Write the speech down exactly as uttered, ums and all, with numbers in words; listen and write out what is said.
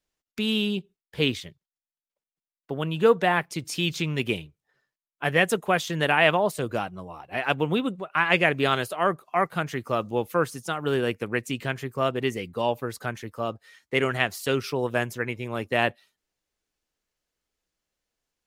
be patient. But when you go back to teaching the game, uh, that's a question that I have also gotten a lot. I, I when we would, I, I got to be honest, our our country club. Well, first, it's not really like the ritzy country club. It is a golfers country club. They don't have social events or anything like that.